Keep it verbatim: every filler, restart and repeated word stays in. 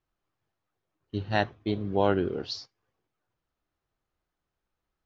He had been warriors.